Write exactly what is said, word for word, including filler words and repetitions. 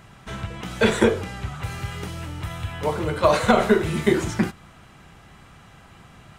Welcome to Call Out Reviews.